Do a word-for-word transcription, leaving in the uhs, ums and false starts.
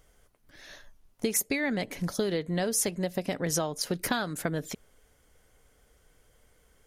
The experiment concluded no significant results would come from the theory.